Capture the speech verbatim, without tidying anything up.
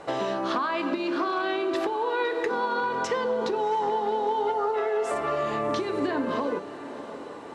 Hide behind forgotten doors. Give them hope.